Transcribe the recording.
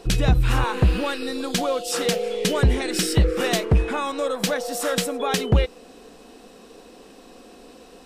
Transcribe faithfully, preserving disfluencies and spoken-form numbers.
Death high, one in the wheelchair, one had a shit bag. I don't know the rest, just heard somebody wait.